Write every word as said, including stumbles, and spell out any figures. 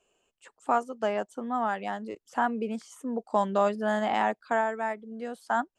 çok fazla dayatılma var. Yani sen bilinçlisin bu konuda. O yüzden hani eğer karar verdim diyorsan